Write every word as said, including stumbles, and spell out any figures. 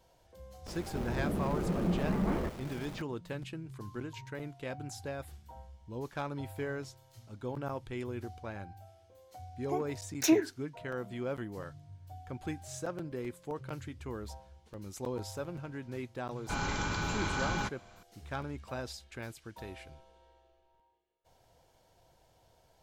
Six and a half hours by jet, individual attention from British-trained cabin staff, low economy fares, a go-now, pay-later plan. The O A C takes good care of you everywhere. Complete seven-day, four-country tours from as low as seven hundred eight dollars, includes round-trip economy class transportation.